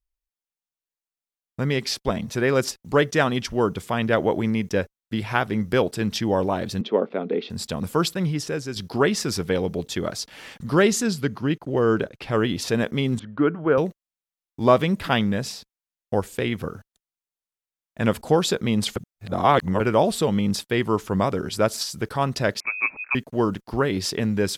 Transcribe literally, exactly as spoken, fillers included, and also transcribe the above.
Let me explain. Today, let's break down each word to find out what we need to be having built into our lives, into our foundation stone. The first thing he says is grace is available to us. Grace is the Greek word charis, and it means goodwill, loving kindness, or favor. And of course it means, but it also means favor from others. That's the context of the Greek word grace in this